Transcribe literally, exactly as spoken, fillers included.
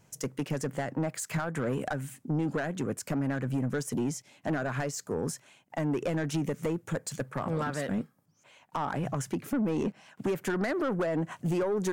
because of that next cadre of new graduates coming out of universities and out of high schools and the energy that they put to the problems. Love it. Right? I, I'll speak for me. We have to remember when the older